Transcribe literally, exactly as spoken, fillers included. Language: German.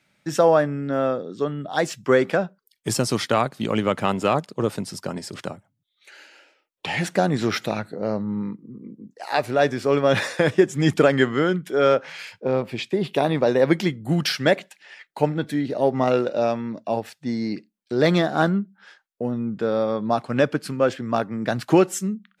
ist auch ein äh, so ein Icebreaker. Ist das so stark, wie Oliver Kahn sagt, oder findest du es gar nicht so stark? Der ist gar nicht so stark. Ähm, ja, vielleicht ist Oliver jetzt nicht dran gewöhnt. Äh, äh, verstehe ich gar nicht, weil der wirklich gut schmeckt. Kommt natürlich auch mal ähm, auf die Länge an. Und äh, Marco Neppe zum Beispiel mag einen ganz kurzen.